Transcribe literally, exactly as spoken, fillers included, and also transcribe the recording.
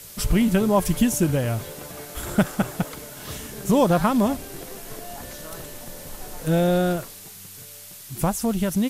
Spring ich dann immer auf die Kiste hinterher. So, das haben wir. Äh, was wollte ich als nächstes?